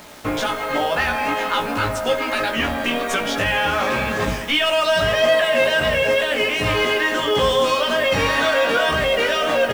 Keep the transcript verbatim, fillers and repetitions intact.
Modern, am Tanzboden deiner Beauty zum Stern.